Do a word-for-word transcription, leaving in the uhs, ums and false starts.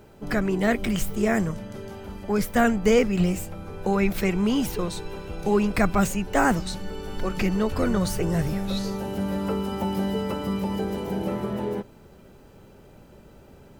caminar cristiano, o están débiles o enfermizos o incapacitados porque no conocen a Dios.